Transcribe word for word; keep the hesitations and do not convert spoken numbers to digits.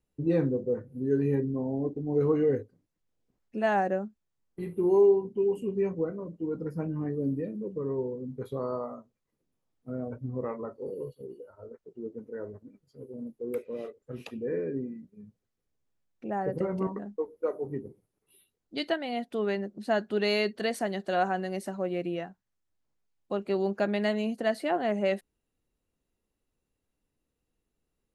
Yendo, pues. Y yo dije, no, ¿cómo dejo yo esto? Claro. Y tuvo, tuvo sus días buenos, tuve tres años ahí vendiendo, pero empezó a, a mejorar la cosa y ya después tuve que entregar las mesas, porque no podía pagar alquiler y, y Claro, te después me entiendo. mejoró de a poquito. Yo también estuve, en- o sea, duré tres años trabajando en esa joyería, porque hubo un cambio en la administración, el jefe